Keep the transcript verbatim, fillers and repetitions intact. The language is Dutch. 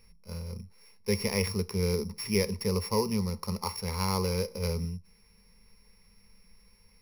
Uh, dat je eigenlijk uh, via een telefoonnummer kan achterhalen um,